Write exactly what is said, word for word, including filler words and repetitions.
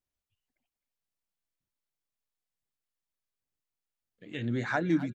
يعني بيحلّي وبي